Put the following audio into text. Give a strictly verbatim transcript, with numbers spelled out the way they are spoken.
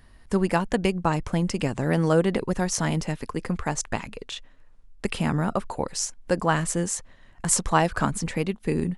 though we got the big biplane together and loaded it with our scientifically compressed baggage. The camera, of course, the glasses, a supply of concentrated food,